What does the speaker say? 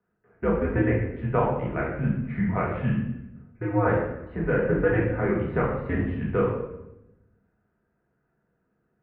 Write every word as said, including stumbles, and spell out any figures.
让 F N X 知道你来自区块市。另外，现在 F N X 还有一项限时的